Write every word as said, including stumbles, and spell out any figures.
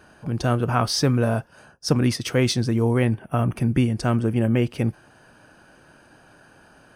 in terms of how similar some of these situations that you're in um, can be in terms of, you know, making